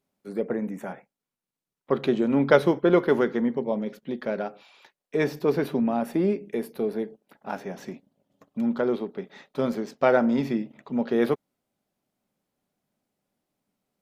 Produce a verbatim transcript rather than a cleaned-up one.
de aprendizaje. Porque yo nunca supe lo que fue que mi papá me explicara, esto se suma así, esto se hace así. Nunca lo supe. Entonces, para mí sí, como que eso